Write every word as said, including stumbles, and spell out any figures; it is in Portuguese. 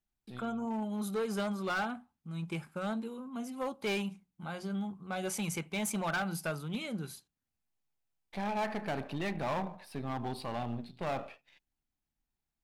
ficando Sim. uns dois anos lá no intercâmbio, mas voltei. Mas, eu não, mas assim, você pensa em morar nos Estados Unidos? Caraca, cara, que legal que você ganhou uma bolsa lá, muito top.